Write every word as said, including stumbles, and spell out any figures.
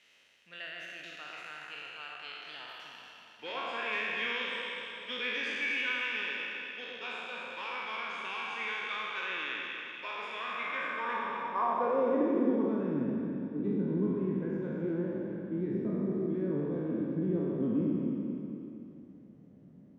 मुलविस थी जो पाकिस्तान के मफाद के खिलाफ थी। बहुत सारी एनजीओ जो रजिस्ट्री की जा रही हैं, वो दस दस बारह बारह साल से यहाँ काम कर रही हैं, पाकिस्तान की किस मुल्क काम कर रही है ये भी किसी को पता नहीं है। तो जिस हुकूमत ने ये फैसला किया है कि ये सब कुछ क्लियर होगा, ये कुछ भी अब मजीद